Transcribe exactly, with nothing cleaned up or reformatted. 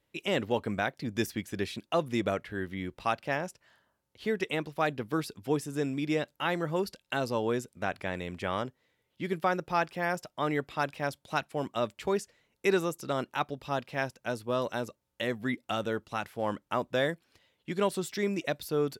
And welcome back to this week's edition of the About to Review podcast. Here to amplify diverse voices in media, I'm your host, as always, that guy named John. You can find the podcast on your podcast platform of choice. It is listed on Apple Podcast as well as every other platform out there. You can also stream the episodes